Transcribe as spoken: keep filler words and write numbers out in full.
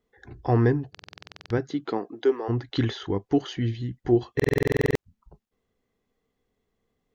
En même temps, le Vatican demande qu'il soit poursuivi pour